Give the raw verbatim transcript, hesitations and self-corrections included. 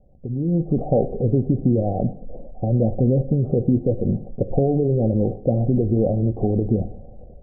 The mules would halt every fifty yards, and after resting for a few seconds, the poor willing animal started of their own accord again.